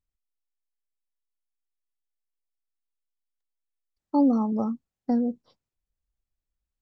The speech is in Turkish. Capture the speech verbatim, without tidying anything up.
Allah Allah. Evet.